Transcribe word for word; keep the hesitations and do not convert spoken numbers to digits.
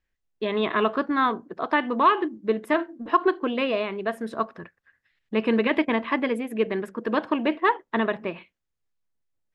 يعني علاقتنا اتقطعت ببعض بسبب بحكم الكليه يعني، بس مش اكتر. لكن بجد كانت حد لذيذ جدا، بس كنت بدخل بيتها انا برتاح.